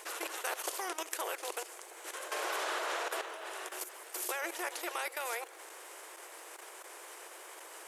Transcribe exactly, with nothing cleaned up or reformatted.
Speak to that horrible colored woman. Where exactly am I going?